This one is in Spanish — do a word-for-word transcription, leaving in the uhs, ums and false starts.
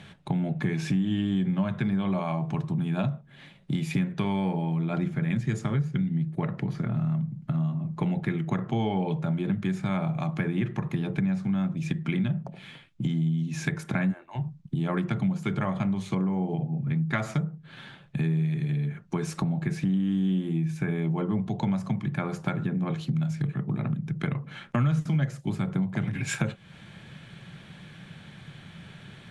como que sí, no he tenido la oportunidad y siento la diferencia, ¿sabes? En mi cuerpo, o sea, ah, como que el cuerpo también empieza a pedir porque ya tenías una disciplina y se extraña, ¿no? Y ahorita como estoy trabajando solo en casa, eh, pues como que sí se vuelve un poco más complicado estar yendo al gimnasio regularmente, pero, pero no es una excusa, tengo que regresar.